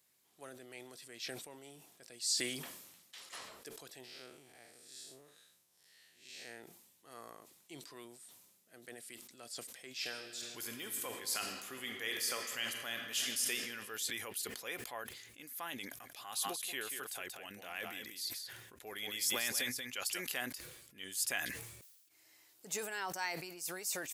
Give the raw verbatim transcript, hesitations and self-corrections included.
one of the main motivation for me, that I see the potential as and uh, improve and benefit lots of patients. With a new focus on improving beta cell transplant, Michigan State University hopes to play a part in finding a possible, possible cure, cure for type one diabetes. Reporting in East Lansing, Justin Kent, News ten. The Juvenile Diabetes Research